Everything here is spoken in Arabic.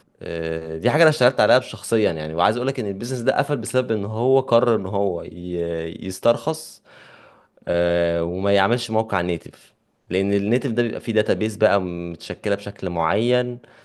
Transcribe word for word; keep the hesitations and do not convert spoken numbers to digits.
آه، دي حاجه انا اشتغلت عليها شخصيا يعني، وعايز اقول لك ان البيزنس ده قفل بسبب ان هو قرر ان هو ي- يسترخص، آه، وما يعملش موقع نيتف. لان النيتف ده بيبقى فيه داتابيس بقى متشكله بشكل معين،